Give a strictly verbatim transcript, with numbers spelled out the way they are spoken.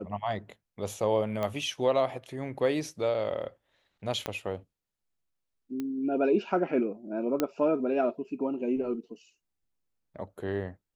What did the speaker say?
انا معاك، بس هو ان مفيش ولا واحد فيهم كويس ده ناشفة شوية. ما بلاقيش حاجه حلوه يعني، لما باجي اتفرج بلاقي على طول في جوان غريبه قوي بتخش. اوكي.